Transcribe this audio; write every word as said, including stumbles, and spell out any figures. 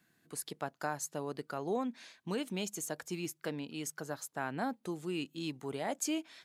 В выпуске подкаста «Одеколон» мы вместе с активистками из Казахстана, Тувы и Бурятии